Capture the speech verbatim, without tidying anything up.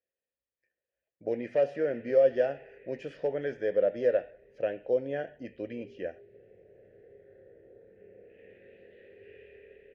Bonifacio envió allá muchos jóvenes de Baviera, Franconia y Turingia.